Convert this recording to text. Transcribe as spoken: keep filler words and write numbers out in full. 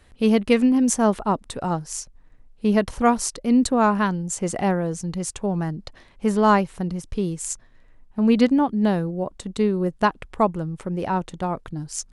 He had given himself up to us. He had thrust into our hands his errors and his torment, his life and his peace, and we did not know what to do with that problem from the outer darkness.